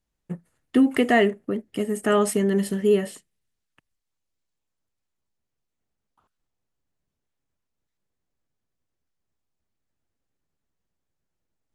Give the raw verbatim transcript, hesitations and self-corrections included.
¿Tú qué tal? Pues, ¿qué has estado haciendo en esos días?